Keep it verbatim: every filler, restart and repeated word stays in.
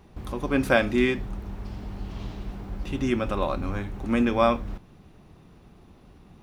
เขาก็เป็นแฟนที่ที่ดีมาตลอดนะเว้ยกูไม่นึกว่า